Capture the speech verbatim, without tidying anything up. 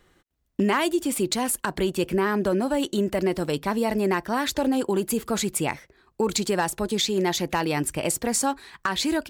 Nájdite si čas a príďte k nám do novej internetovej kaviarne na Kláštornej ulici v Košiciach. Určite vás poteší naše talianske espresso a široký